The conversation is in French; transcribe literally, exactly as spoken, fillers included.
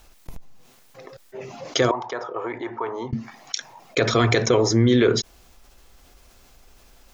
quarante-quatre rue Epoigny, quatre-vingt-quatorze mille